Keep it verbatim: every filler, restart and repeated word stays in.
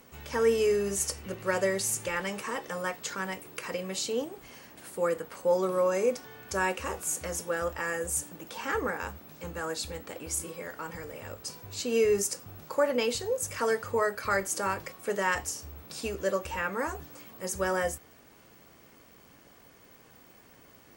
Kelly used the Brothers Scan and Cut electronic cutting machine for the Polaroid die cuts as well as the camera embellishment that you see here on her layout. She used Coordinations Color Core cardstock for that cute little camera, as well as